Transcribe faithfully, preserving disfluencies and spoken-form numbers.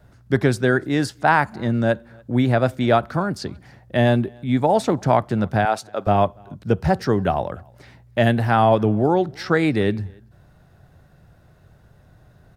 because there is fact in that we have a fiat currency. And you've also talked in the past about the petrodollar and how the world traded